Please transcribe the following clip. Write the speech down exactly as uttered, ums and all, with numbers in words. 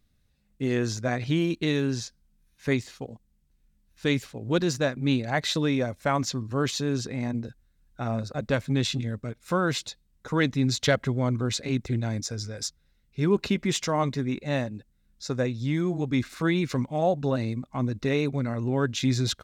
is that he is faithful. Faithful. What does that mean? Actually, I found some verses and uh, a definition here. But First Corinthians chapter one, verse eight through nine says this: He will keep you strong to the end, so that you will be free from all blame on the day when our Lord Jesus